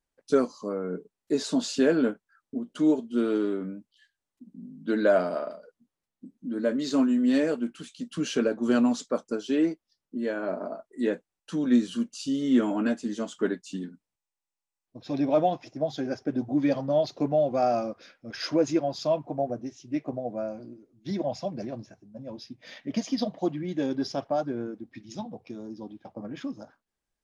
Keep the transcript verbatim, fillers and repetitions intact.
facteurs euh, essentiels autour de, de, la, de la mise en lumière de tout ce qui touche à la gouvernance partagée et à, et à tous les outils en intelligence collective. Donc, on est vraiment effectivement sur les aspects de gouvernance, comment on va choisir ensemble, comment on va décider, comment on va vivre ensemble, d'ailleurs, d'une certaine manière aussi. Et qu'est-ce qu'ils ont produit de, de SAPA de, depuis dix ans? Donc, euh, ils ont dû faire pas mal de choses.